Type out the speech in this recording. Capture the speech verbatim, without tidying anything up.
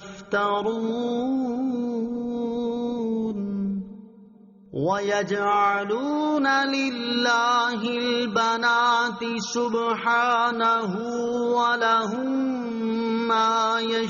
ويجعلون لله البنات سبحانه ولهم ما يشاءون